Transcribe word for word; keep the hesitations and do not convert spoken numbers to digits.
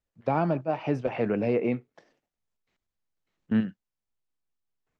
ده عمل بقى حسبة حلوة اللي هي إيه؟ إمم.